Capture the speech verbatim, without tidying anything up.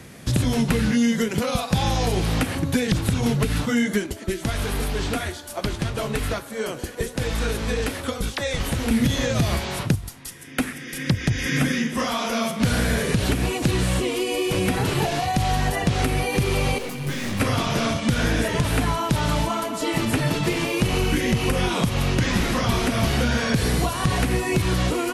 Zu belügen, hör auf, dich zu betrügen. Ich weiß, es ist nicht leicht, aber ich kann doch nichts dafür. Ich bitte dich, komm, steh zu mir. Be proud of me. Can't you see you're hurting me? Be proud of me. That's all I want you to be. Be proud, be proud of me. Why do you